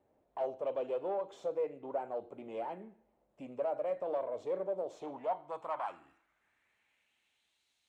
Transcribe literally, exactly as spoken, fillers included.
El treballador excedent durant el primer any tindrà dret a la reserva del seu lloc de treball.